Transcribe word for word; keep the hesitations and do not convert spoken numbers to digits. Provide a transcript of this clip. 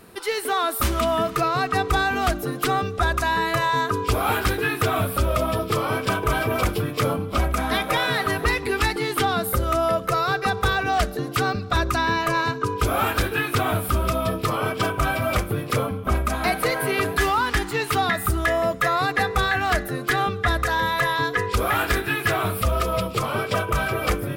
Jesus, oh God, the parrot to jump patala. Join Jesus, oh God, the parrot to jump patala. I can't make you Jesus, oh God, the parrot to jump patala. Join Jesus, oh God, the parrot to jump patala. I did go to Jesus, oh God, the parrot to jump patala. Join Jesus, oh God, the parrot to